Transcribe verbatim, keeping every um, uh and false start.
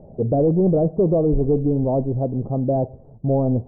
a better game, but I still thought it was a good game. Rogers had them come back more on the